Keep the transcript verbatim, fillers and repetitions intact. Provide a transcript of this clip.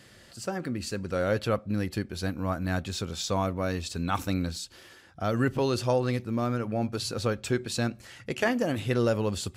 The same can be said with I O T A, up nearly two percent right now, just sort of sideways to nothingness. Uh, Ripple is holding at the moment at one percent, sorry, two percent. It came down and hit a level of support